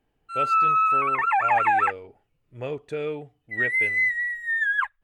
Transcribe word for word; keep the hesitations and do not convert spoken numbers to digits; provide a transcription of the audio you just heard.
Bustin' Fur Audio. Moto Rippin'.